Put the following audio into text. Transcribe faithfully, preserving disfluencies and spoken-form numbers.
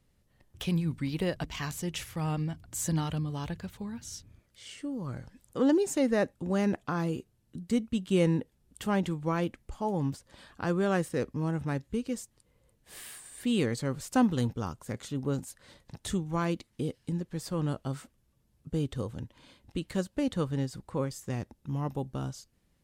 Can you read a, a passage from Sonata Melodica for us? Sure. Well, let me say that when I did begin trying to write poems, I realized that one of my biggest fears, or stumbling blocks actually, was to write it in the persona of Beethoven, because Beethoven is, of course, that marble bust,